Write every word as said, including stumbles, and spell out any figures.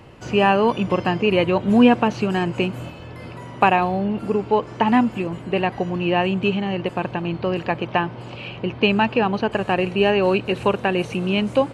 demasiado importante, diría yo, muy apasionante para un grupo tan amplio de la comunidad indígena del departamento del Caquetá. El tema que vamos a tratar el día de hoy es fortalecimiento